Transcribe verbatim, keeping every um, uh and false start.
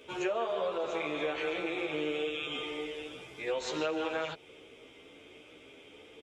جعل في جحيم يصلونها